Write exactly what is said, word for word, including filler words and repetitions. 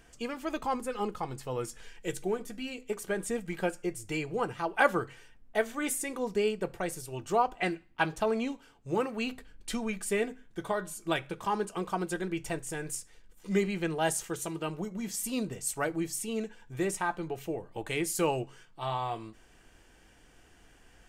Even for the commons and uncommons, fellas, it's going to be expensive because it's day one. However, every single day the prices will drop, and I'm telling you, one week, two weeks in, the cards, like the commons, uncommons, are going to be ten cents, maybe even less for some of them. We, we've seen this, right? We've seen this happen before, okay? So, um...